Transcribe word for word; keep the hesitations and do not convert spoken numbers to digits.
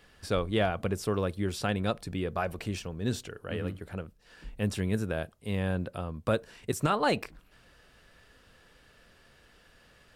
So yeah, but it's sort of like you're signing up to be a bivocational minister, right? Mm-hmm. Like you're kind of entering into that. And um, but it's not like